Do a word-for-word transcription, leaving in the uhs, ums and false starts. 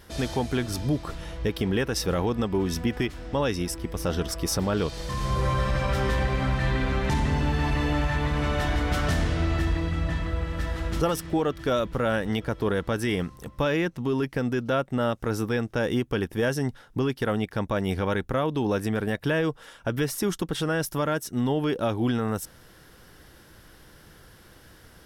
комплекс «Бук», якім летась, верагодна, быў збіты малайзійскі пасажырскі самалёт. Зараз коротка пра некаторыя падзеі. Паэт, былы кандыдат на прэзідэнта і палітвязень, былы кіраўнік кампаніі «Гавары праўду» Владзімір Някляеў абвясціў, што пачынае ствараць новы агульнанацыянальны